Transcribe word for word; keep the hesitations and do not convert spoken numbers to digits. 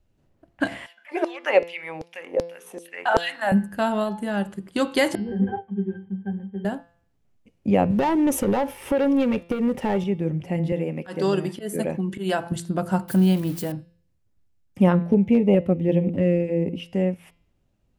Bir gün orada yapayım yumurtayı ya da sizle. Aynen, kahvaltıya artık. Yok gerçekten ne yapabiliyorsun sen mesela? Ya ben mesela fırın yemeklerini tercih ediyorum tencere Ay doğru, bir yemeklerine keresinde göre. kumpir yapmıştım. Bak hakkını yemeyeceğim. Yani kumpir de yapabilirim. Ee, işte